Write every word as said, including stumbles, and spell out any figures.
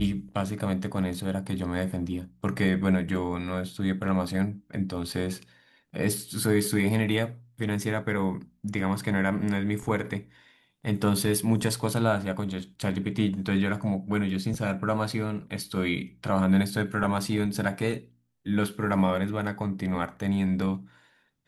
Y básicamente con eso era que yo me defendía, porque bueno, yo no estudié programación, entonces es- soy, estudié ingeniería financiera, pero digamos que no era, no es mi fuerte. Entonces muchas cosas las hacía con Ch- ChatGPT. Entonces yo era como, bueno, yo sin saber programación, estoy trabajando en esto de programación. ¿Será que los programadores van a continuar teniendo